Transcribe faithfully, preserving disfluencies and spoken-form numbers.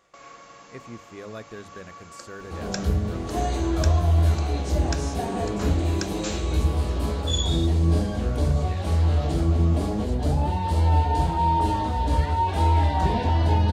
If you feel like there's been a concerted effort.